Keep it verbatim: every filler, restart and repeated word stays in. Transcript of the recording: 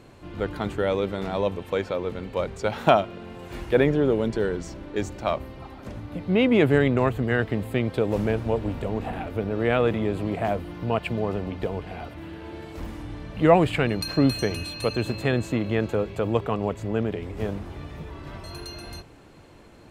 The country I live in, I love the place I live in, but uh, getting through the winter is, is tough. It may be a very North American thing to lament what we don't have, and the reality is we have much more than we don't have. You're always trying to improve things, but there's a tendency again to, to look on what's limiting. And